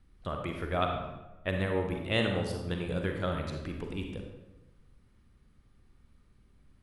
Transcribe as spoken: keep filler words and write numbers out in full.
not be forgotten, and there will be animals of many other kinds when people eat them.